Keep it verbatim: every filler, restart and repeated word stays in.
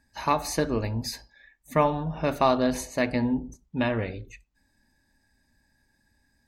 half-siblings from her father's second marriage.